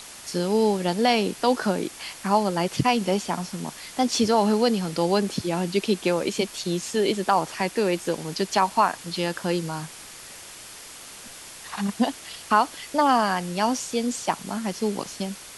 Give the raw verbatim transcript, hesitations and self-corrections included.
植物、人类都可以。然后我来猜你在想什么，但其中我会问你很多问题，然后你就可以给我一些提示，一直到我猜对为止，我们就交换，你觉得可以吗？好，那你要先想吗？还是我先？